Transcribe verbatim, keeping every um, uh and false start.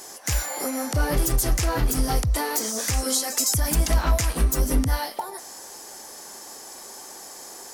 When my body to body like that, wish I could tell you that I want you more than that.